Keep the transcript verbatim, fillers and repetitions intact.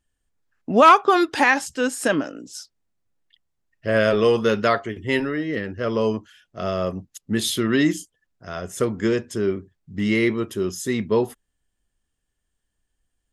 Welcome, Pastor Simmons. Hello there, Doctor Henry, and hello, um, Miz Cherise. Uh, so good to be able to see both